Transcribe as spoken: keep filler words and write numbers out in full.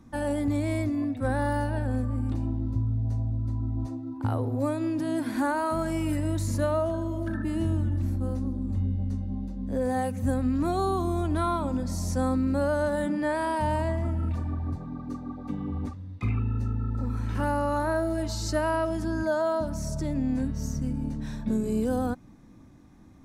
Shining bright, I wonder how you're so beautiful, like the moon on a summer night. Oh, how I wish I was lost in the sea of your